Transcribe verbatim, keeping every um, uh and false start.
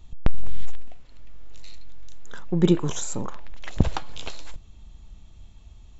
убери курсор